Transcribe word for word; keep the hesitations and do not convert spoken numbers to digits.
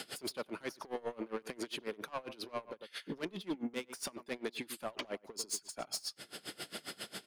some stuff in high school, and there were things that you made in college as well. But when did you make something that you felt like was a success?